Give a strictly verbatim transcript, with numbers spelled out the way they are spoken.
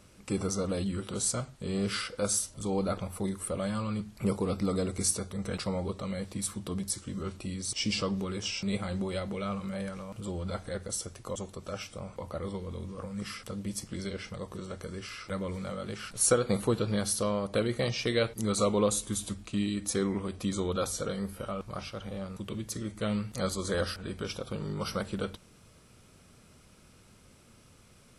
kétezer egy ült össze, és ezt az óvodáknak fogjuk felajánlani. Gyakorlatilag előkészítettünk egy csomagot, amely tíz futóbicikliből, tíz sisakból és néhány bolyából áll, amellyel az óvodák elkezdhetik az oktatást, akár az óvodaudvaron is, tehát biciklizés meg a közlekedésre való nevelés. Szeretnénk folytatni ezt a tevékenységet. Igazából azt tűztük ki célul, hogy tíz óvodát szereljünk fel Vásárhelyen futóbicikliken. Ez az első lépés, tehát hogy most meghirdetjük